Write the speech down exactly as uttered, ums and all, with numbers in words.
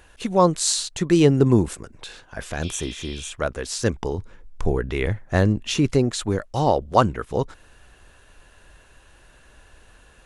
He wants to be in the movement. I fancy she's rather simple, poor dear, and she thinks we're all wonderful.